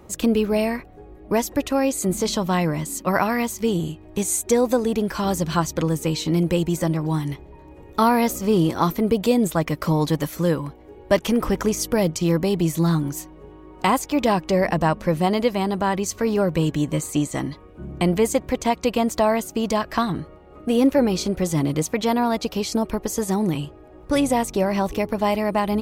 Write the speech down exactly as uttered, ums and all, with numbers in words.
can be rare, respiratory syncytial virus, or R S V, is still the leading cause of hospitalization in babies under one. R S V often begins like a cold or the flu, but can quickly spread to your baby's lungs. Ask your doctor about preventative antibodies for your baby this season, and visit protect against R S V dot com. The information presented is for general educational purposes only. Please ask your healthcare provider about any